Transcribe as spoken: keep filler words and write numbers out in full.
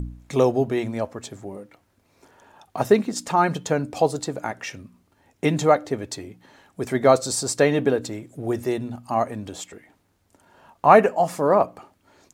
global being the operative word. I think it's time to turn positive action into activity with regards to sustainability within our industry. I'd offer up